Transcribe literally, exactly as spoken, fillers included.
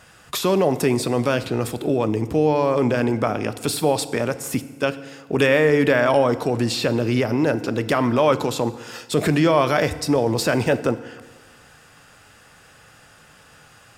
Också någonting som de verkligen har fått ordning på under Henning Berg, att försvarsspelet sitter. Och det är ju det A I K vi känner igen egentligen. Det gamla A I K som, som kunde göra ett noll och sen egentligen